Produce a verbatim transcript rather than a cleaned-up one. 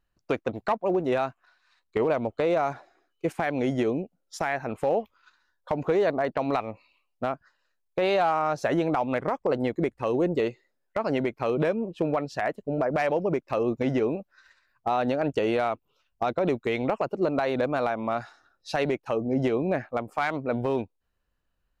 tuyệt tình cốc đó quý vị ha. Kiểu là một cái cái farm nghỉ dưỡng xa thành phố, không khí ở đây trong lành đó. Cái uh, xã Diên Đồng này rất là nhiều cái biệt thự quý anh chị, rất là nhiều biệt thự, đếm xung quanh xã chắc cũng bảy ba bốn cái biệt thự nghỉ dưỡng. Uh, những anh chị uh, uh, có điều kiện rất là thích lên đây để mà làm uh, xây biệt thự nghỉ dưỡng nè, làm farm, làm vườn.